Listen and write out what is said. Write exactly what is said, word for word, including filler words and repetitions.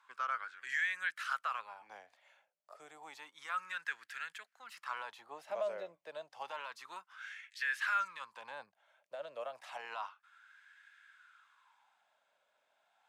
따라가죠. 유행을 다 따라가. 네. 그리고 이제 이 학년 때부터는 조금씩 달라지고 삼 학년 맞아요. 때는 더 달라지고 이제 사 학년 때는 나는 너랑 달라.